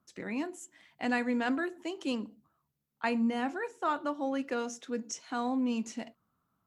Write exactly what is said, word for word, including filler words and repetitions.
experience. And I remember thinking, I never thought the Holy Ghost would tell me to